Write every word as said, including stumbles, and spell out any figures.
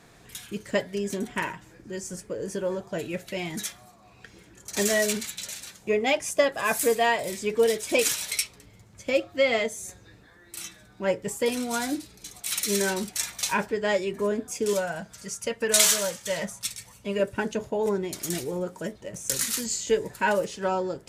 you cut these in half. This is what it'll look like, your fan. And then your next step after that is you're going to take take this, like the same one, you know. After that, you're going to uh, just tip it over like this. And you're going to punch a hole in it, and it will look like this. So this is how it should all look.